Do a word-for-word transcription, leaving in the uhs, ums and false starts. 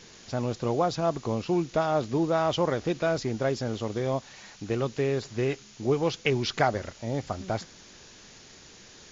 a nuestro WhatsApp, consultas, dudas o recetas y entráis en el sorteo de lotes de huevos Euskaber, ¿eh? Fantástico.